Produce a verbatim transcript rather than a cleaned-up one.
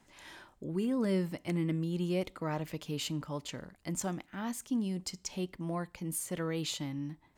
We live in an immediate gratification culture, and so I'm asking you to take more consideration